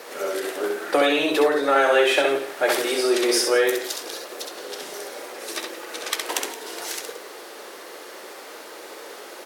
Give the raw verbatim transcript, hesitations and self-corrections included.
Do I lean towards Annihilation? I could easily be swayed.